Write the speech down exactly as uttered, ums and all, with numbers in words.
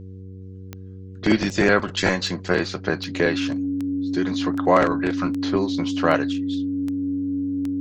Due to the ever-changing face of education, students require different tools and strategies.